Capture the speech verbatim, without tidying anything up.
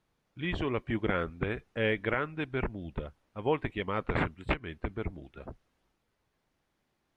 L'isola più grande è Grande Bermuda, a volte chiamata semplicemente Bermuda.